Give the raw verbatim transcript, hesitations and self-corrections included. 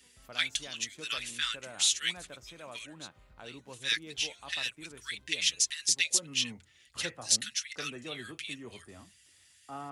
Francia anunció que administrará una tercera vacuna a grupos de riesgo a partir de septiembre. C'est pourquoi nous nous préparons, comme d'ailleurs les autres pays européens,